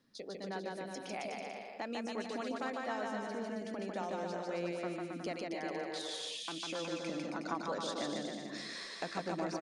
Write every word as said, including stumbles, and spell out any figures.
with another fifty K. That means we're twenty-five thousand three hundred twenty dollars away from getting there, which I'm sure we can accomplish in a couple more